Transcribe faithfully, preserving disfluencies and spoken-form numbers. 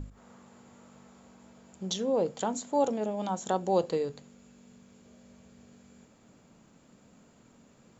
джой трансформеры у нас работают